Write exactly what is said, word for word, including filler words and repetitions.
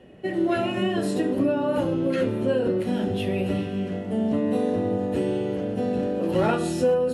West to grow up with the country across those